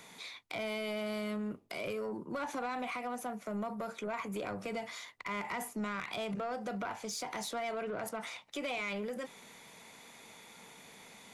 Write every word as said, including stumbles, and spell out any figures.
آم، آه، واقفة بعمل حاجة مثلا في المطبخ لوحدي او كده، آه، اسمع، آه، بوضب بقى في الشقة شوية برضو اسمع كده يعني. لازم